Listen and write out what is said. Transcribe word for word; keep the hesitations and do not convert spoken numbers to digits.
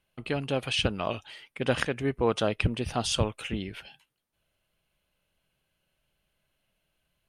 Cyflogion defosiynol gyda chydwybodau cymdeithasol cryf.